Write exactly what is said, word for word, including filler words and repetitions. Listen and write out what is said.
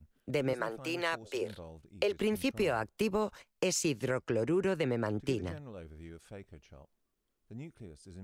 de memantina bir. El principio activo es hidrocloruro de memantina.